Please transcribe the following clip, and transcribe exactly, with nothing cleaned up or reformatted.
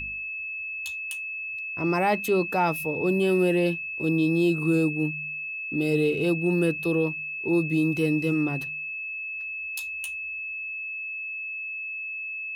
Amarachi Okafor, onye nwere onyinye ịgụ egwu, mere egwu metụrụ obi ndị ndị mmadụ.